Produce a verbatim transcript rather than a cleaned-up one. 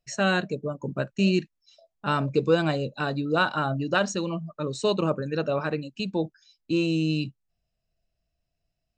que puedan compartir, um, que puedan ay ayudar, a ayudarse unos a los otros, aprender a trabajar en equipo y